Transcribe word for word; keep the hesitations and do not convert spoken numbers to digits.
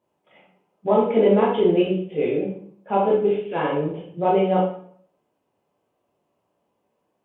One can imagine these two, covered with sand, running up